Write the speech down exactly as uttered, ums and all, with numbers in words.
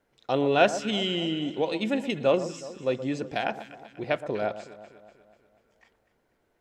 Unless he... Well, even if he does, like, use a path, we have collapsed.